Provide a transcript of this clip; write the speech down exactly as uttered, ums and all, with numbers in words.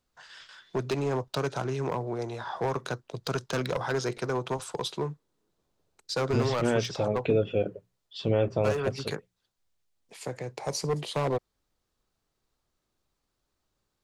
والدنيا مطرت عليهم، او يعني حوار كانت مطرت تلج او حاجه زي كده وتوفوا اصلا بسبب ان أنا هم معرفوش سمعت عن يتحركوا. كده فعلا، سمعت عن ايوه دي الحادثة دي. كانت، فكانت حادثه برضه صعبه.